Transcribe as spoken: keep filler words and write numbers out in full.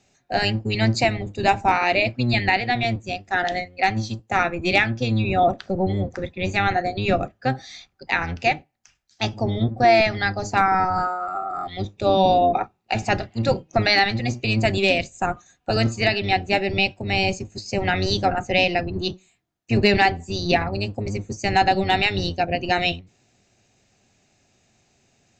eh, in cui non c'è molto da fare, quindi andare da mia zia in Canada, in grandi città, vedere anche New York comunque, perché noi siamo andati a New York anche, è comunque una cosa molto... è stata appunto completamente un'esperienza diversa. Poi considera che mia zia per me è come se fosse un'amica, una sorella, quindi più che una zia, quindi è come se fossi andata con una mia amica praticamente.